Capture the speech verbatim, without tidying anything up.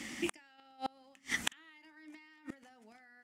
go. I don't remember the word.